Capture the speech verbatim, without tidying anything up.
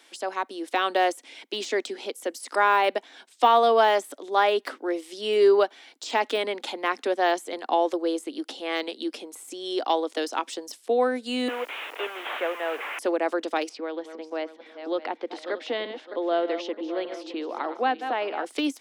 We're so happy you found us. Be sure to hit subscribe, follow us, like, review, check in and connect with us in all the ways that you can. You can see all of those options for you in the show notes. So whatever device you are listening with, look at the description below. There should be links to our website, our Facebook